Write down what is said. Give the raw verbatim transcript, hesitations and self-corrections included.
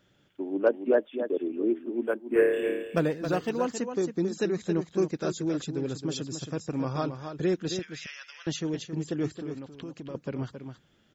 سهولت زیات شي د ریلوي سهولت. بله ځاخیل وال صاحب په پنځه څلوېښت نقطو کې تاسو ویل چې د ولسمشر د سفر پر مهال پریکړه شوې چې پنځه څلوېښت نقطو کې به پرمخ